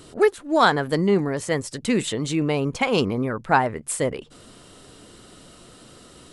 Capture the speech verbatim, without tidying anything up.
Which one of the numerous institutions you maintain in your private city?